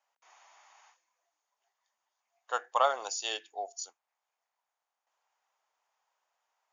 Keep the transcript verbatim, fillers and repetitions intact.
как правильно сеять овцы?